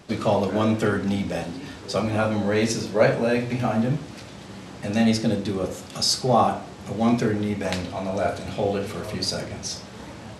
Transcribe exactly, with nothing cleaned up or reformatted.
We call it one-third knee bend. So I'm going to have him raise his right leg behind him, and then he's going to do a, a squat, a one-third knee bend on the left, and hold it for a few seconds.